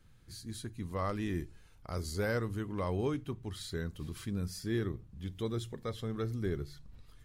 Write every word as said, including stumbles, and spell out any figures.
Isso equivale a zero vírgula oito por cento do financeiro de todas as exportações brasileiras.